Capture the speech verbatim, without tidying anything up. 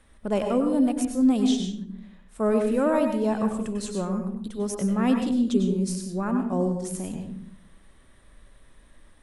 but I owe you an explanation, for if your idea of it was wrong, it was a mighty ingenious one all the same.